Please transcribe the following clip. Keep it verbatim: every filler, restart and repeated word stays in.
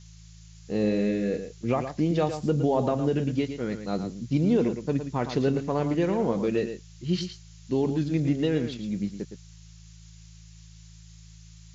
Ee, rock deyince aslında bu adamları bir geçmemek lazım. Dinliyorum. Tabii ki parçalarını falan biliyorum ama böyle hiç doğru düzgün dinlememişim gibi hissettim.